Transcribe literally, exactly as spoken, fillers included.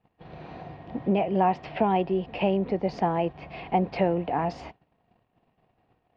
last Friday came to the site and told us